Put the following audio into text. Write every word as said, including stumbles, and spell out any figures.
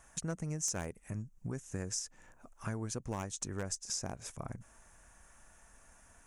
There's nothing in sight, and with this, I was obliged to rest satisfied.